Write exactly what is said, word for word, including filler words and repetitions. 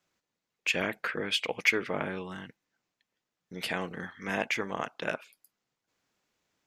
Jack Crust ultra-violent encounter, Matt Tremont death.